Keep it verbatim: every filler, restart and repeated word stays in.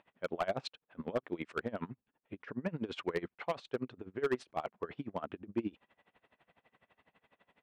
At last, and luckily for him, a tremendous wave tossed him to the very spot where he wanted to be.